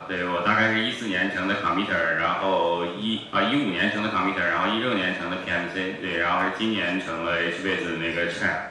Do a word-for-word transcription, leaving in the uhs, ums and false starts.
对，我大概是一四年成的 computer， 然后一啊一五年成的 computer， 然后一六年成的 P M C， 对，然后是今年成了 H base 的那个 chair。